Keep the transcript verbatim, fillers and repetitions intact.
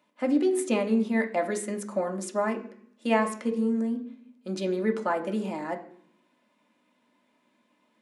"Have you been standing here ever since corn was ripe?" he asked pityingly, and Jimmy replied that he had.